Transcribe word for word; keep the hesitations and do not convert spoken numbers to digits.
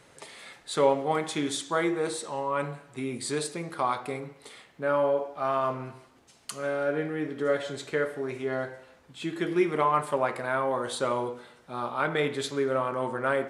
So I'm going to spray this on the existing caulking. Now, um, I didn't read the directions carefully here, but you could leave it on for like an hour or so. Uh, I may just leave it on overnight